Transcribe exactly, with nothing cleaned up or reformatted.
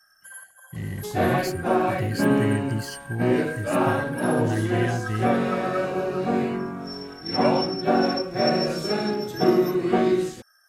eh, con base de este disco está la idea de